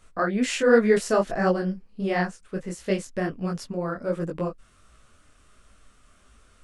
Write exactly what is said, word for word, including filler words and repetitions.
"Are you sure of yourself, Ellen?" he asked, with his face bent once more over the book.